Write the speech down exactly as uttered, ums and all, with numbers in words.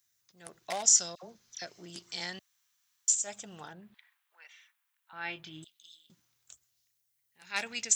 Note also that we end the second one with I D E. Now, how do we decide